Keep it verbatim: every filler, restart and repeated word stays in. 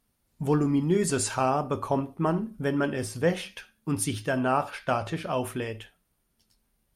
Voluminöses Haar bekommt man, wenn man es wäscht und sich danach statisch auflädt.